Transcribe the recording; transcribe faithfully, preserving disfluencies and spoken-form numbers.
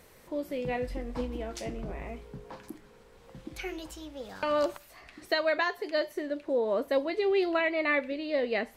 Cool, so you gotta turn the T V off anyway. Turn the T V off. Oh, so we're about to go to the pool. So what did we learn in our video yesterday?